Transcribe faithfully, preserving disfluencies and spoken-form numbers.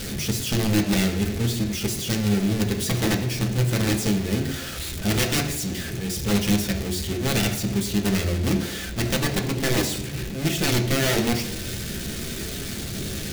w przestrzeni medialnej, w polskiej przestrzeni, mówimy to psychologiczno-informacyjnej, reakcji społeczeństwa polskiego, reakcji polskiego narodu na tego typu pomysłów. Myślę, że to już